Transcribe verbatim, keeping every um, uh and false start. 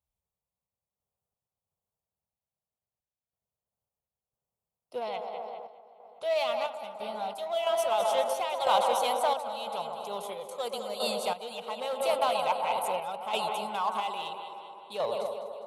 对，对呀，那肯定啊，就会让是老师下一个老师先造成一种就是特定的印象，就你还没有见到你的孩子，然后他已经脑海里有